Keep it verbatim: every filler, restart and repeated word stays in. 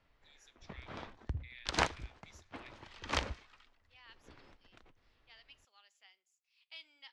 ease of travel and uh, peace of mind. Yeah, absolutely. Yeah, that makes a lot of sense. And